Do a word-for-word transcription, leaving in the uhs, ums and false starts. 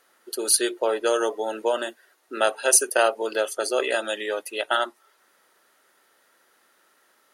توسعه پایدار را به عنوان مبحث تحول در فضای عملیاتی امن